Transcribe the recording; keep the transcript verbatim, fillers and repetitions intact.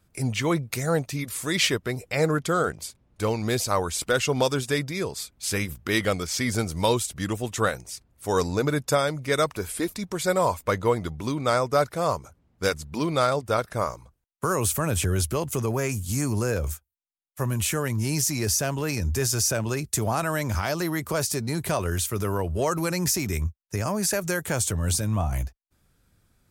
Enjoy guaranteed free shipping and returns. Don't miss our special Mother's Day deals. Save big on the season's most beautiful trends. For a limited time, get up to fifty percent off by going to Blue Nile dot com. That's Blue Nile dot com. Burrow's furniture is built for the way you live. From ensuring easy assembly and disassembly to honoring highly requested new colors for their award-winning seating, they always have their customers in mind.